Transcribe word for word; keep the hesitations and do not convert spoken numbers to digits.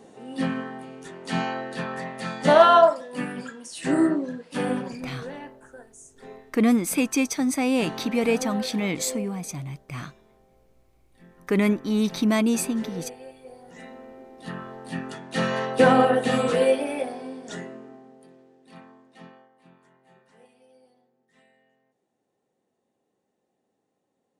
그는 셋째 천사의 기별의 정신을 소유하지 않았다. 그는 이 기만이 생기기 전